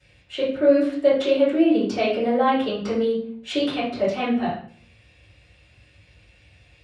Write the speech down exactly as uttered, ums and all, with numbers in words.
She proved that she had really taken a liking to me. She kept her temper.